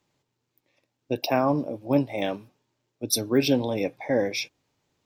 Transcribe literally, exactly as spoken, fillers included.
The town of Windham was originally a parish.